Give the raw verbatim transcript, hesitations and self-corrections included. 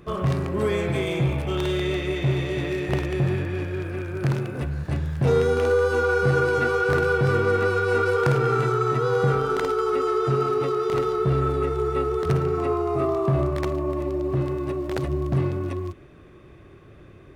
ringing clear.